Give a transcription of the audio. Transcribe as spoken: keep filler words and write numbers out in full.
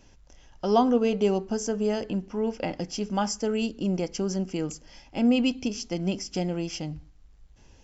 Along the way they will persevere, improve and achieve mastery in their chosen fields, and maybe teach the next generation.